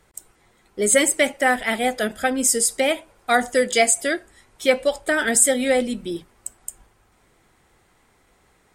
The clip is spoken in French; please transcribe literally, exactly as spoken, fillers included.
Les inspecteurs arrêtent un premier suspect, Arthur Jester, qui a pourtant un sérieux alibi.